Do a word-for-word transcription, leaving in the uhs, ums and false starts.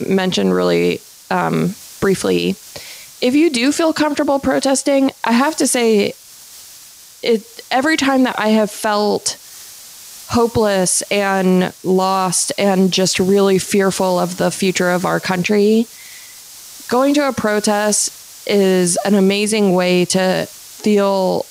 mention really um, briefly, if you do feel comfortable protesting, I have to say, it every time that I have felt hopeless and lost and just really fearful of the future of our country, going to a protest is an amazing way to feel